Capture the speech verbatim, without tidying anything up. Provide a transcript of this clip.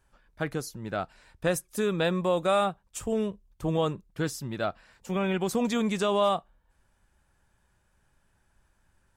밝혔습니다. 베스트 멤버가 총 동원됐습니다. 중앙일보 송지훈 기자와